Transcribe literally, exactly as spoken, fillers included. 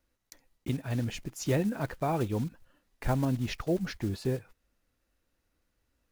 In einem speziellen Aquarium kann man die Stromstöße